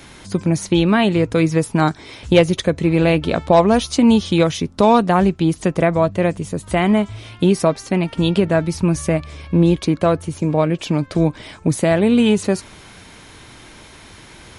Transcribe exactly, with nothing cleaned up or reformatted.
dostupno svima ili je to izvesna jezička privilegija povlašćenih i još i to, da li pisca treba oterati sa scene i sopstvene knjige da bismo se mi čitaoci simbolično tu uselili i sve